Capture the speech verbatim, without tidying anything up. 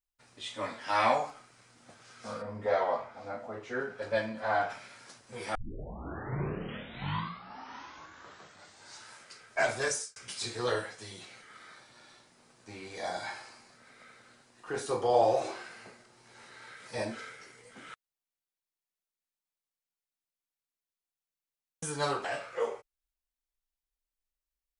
Is going Hau or Ungawa? I'm not quite sure. And then uh, we have of this particular the the uh, crystal ball, and this is another bet. Oh.